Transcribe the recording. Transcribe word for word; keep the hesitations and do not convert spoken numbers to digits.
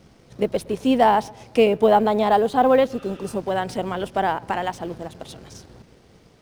de pesticidas que puedan dañar a los árboles y que incluso puedan ser malos para, para la salud de las personas.